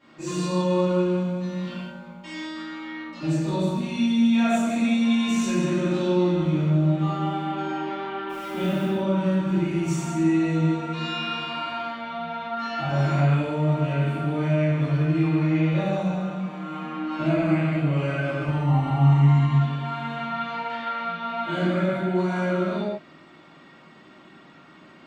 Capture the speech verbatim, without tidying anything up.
sol. Estos días grises del otoño me ponen triste al calor del fuego de mi hoguera. Me recuerdo hoy, me recuerdo.